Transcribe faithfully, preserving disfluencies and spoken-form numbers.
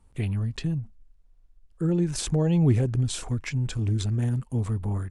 January tenth. Early this morning we had the misfortune to lose a man overboard.